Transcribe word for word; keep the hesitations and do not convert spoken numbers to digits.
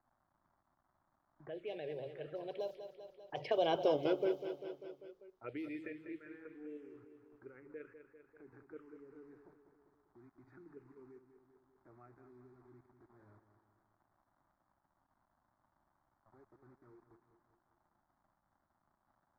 गलतियां मैं भी बहुत करता हूँ, मतलब अच्छा बनाता हूँ। अभी रिसेंटली मैंने वो ग्राइंडर का ढक्कन उड़ गया था, पूरी किचन गंदी हो गई, टमाटर वगैरह पूरी किचन में आया, हमें पता नहीं क्या हुआ।